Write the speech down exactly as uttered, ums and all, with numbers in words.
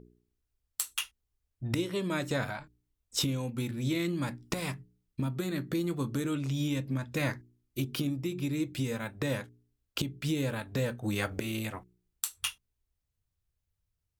Diki maca ceng obedo ryeny matek ma bene piny obedo liet matek i kin digri piero adek ki piero adek wi abiro.